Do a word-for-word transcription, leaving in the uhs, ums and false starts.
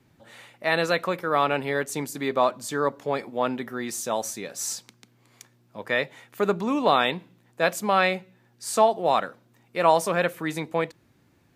And as I click around on here, it seems to be about zero point one degrees Celsius. Okay, for the blue line, that's my salt water. It also had a freezing point